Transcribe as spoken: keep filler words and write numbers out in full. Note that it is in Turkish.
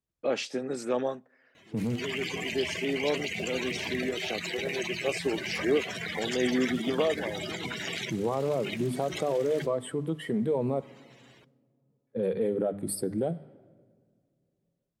açtığınız zaman Hı hı. devletin bir desteği var mı? Kira desteği ya şartları nedir? Nasıl oluşuyor? Onunla ilgili bilgi var mı abi? Var var. Biz hatta oraya başvurduk şimdi. Onlar e, evrak istediler.